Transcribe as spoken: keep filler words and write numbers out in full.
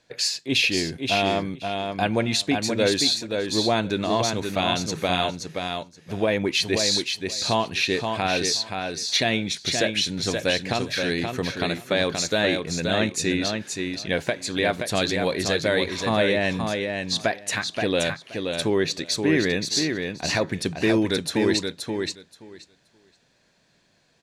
issue, issue. Um, um, and when you speak to those, speak to those Rwandan, Rwandan Arsenal fans Arsenal about, fans about the way in which this, in which this partnership, partnership has, has changed perceptions, perceptions of, their country, of their country from a kind of failed kind of state failed in the nineties, you know, effectively advertising, advertising what is a very high-end, high spectacular, spectacular tourist experience, experience and helping to build helping a, to tourist, build a tourist